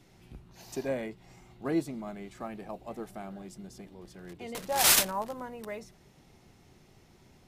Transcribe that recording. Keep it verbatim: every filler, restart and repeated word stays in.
today raising money, trying to help other families in the Saint Louis area. And it does, and all the money raised